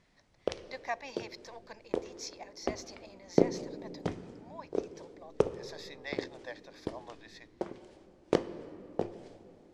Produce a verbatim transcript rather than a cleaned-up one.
De K P heeft ook een editie uit zestien eenenzestig met een mooi titelblad. In zestien negenendertig veranderde de